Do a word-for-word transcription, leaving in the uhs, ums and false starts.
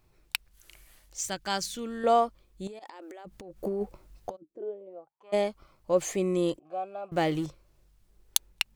Sakasu lo ye a bla poku contre New Yorkais au Fini Ghana Bali.